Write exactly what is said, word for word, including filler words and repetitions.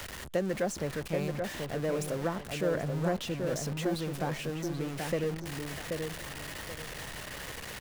Then the dressmaker came, the dressmaker and there was the rapture and, and wretchedness of choosing fashions and being fitted.